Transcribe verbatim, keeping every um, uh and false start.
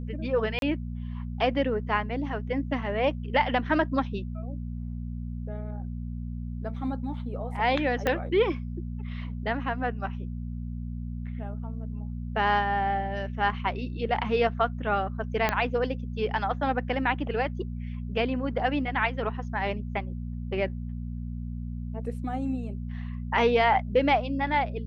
دي اغنيه قادر وتعملها وتنسى هواك. لا ده محمد محي. اه ده ده محمد محي. اه صحيح. ايوه ايوه ايوه شفتي ده محمد محي. ده محمد محي. ف... فحقيقي لا هي فتره خطيره. انا عايزه اقول لك انت، انا اصلا انا بتكلم معاكي دلوقتي جالي مود قوي ان انا عايزه اروح اسمع اغاني السند بجد. هتسمعي مين؟ هي بما ان انا